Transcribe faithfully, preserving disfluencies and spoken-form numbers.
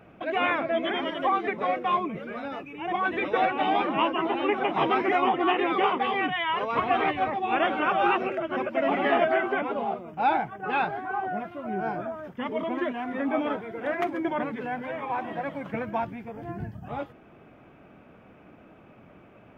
कौन सी tone down कौन सी tone down अरे क्या बोल रहा हूँ कोई गलत बात नहीं कर रहा।